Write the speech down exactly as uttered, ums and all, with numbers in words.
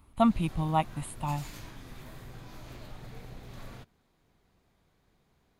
Some people like this style.